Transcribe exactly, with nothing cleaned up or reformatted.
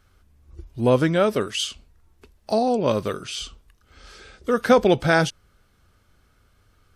Loving others, all others. There are a couple of passages